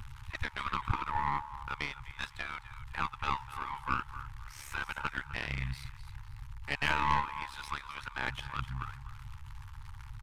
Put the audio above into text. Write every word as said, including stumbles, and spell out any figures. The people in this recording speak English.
They're doing over the door. I mean, this dude held the belt for over seven hundred days. And now he's just like losing matches left and right.